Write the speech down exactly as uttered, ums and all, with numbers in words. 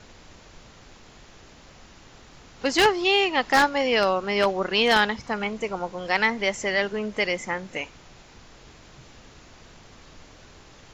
Pues yo bien, acá medio, medio aburrida, honestamente, como con ganas de hacer algo interesante.